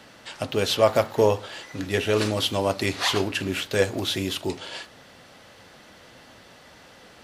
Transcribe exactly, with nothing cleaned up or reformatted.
A to je svakako gdje želimo osnovati sveučilište u Sisku.